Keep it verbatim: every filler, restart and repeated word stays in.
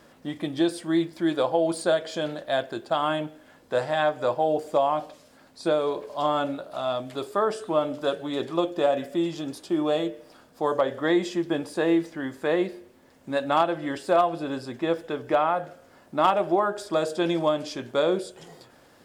You can just read through the whole section at the time to have the whole thought. So on um, the first one that we had looked at, Ephesians two eight, for by grace you've been saved through faith, and that not of yourselves, it is a gift of God, not of works, lest anyone should boast.